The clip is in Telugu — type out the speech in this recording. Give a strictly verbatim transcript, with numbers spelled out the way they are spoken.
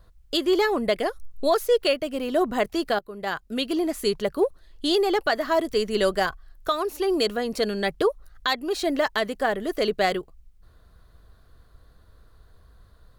ఇదిలా ఉండగా, ఓసీ కేటగిరీలో భర్తీ కాకుండా మిగిలిన సీట్లకు ఈ నెల పదహారు తేదీలోగా కౌన్సెలింగ్ నిర్వహించనున్నట్టు అడ్మిషన్ల అధికారులు తెలిపారు.